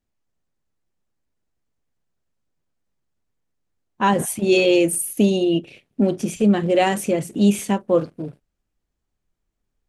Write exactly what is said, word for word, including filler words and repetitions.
Así es, sí. Muchísimas gracias, Isa, por tu